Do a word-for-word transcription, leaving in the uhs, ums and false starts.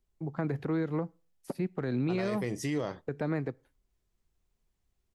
buscan destruirlo, sí, por el a la miedo, defensiva. exactamente,